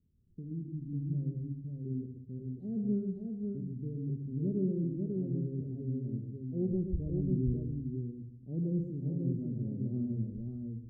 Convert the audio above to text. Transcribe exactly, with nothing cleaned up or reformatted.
three D K in forever, ever. It's been literally, literally forever. It's been like over twenty years, almost as long as I've been alive.